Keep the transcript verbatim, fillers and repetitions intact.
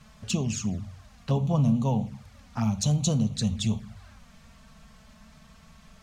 救赎都不能够啊真正的拯救。